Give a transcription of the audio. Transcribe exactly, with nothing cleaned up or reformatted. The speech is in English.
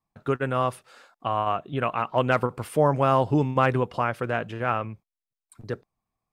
good enough. Uh, you know, I'll never perform well. Who am I to apply for that job?